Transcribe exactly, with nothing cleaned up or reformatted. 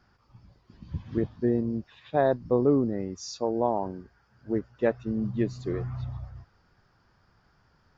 We've been fed bologna so long we're getting used to it.